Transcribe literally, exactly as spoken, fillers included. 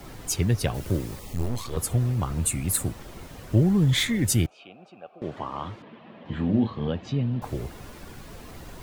前的脚步如何匆忙局促，无论世界前进的步伐如何艰苦。